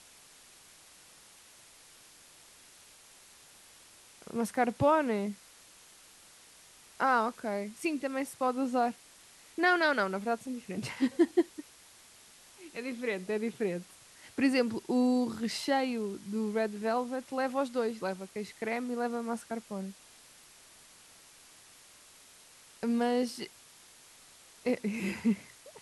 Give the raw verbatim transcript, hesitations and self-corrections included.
Mascarpone? Ah, ok. Sim, também se pode usar. Não, não, não, na verdade são diferentes. É diferente, é diferente. Por exemplo, o recheio do Red Velvet leva os dois. Leva queijo creme e leva mascarpone. Mas...